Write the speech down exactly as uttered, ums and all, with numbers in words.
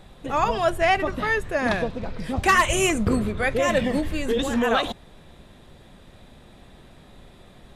I almost had it the first time. Kai is goofy, bro. Kai the goofiest one.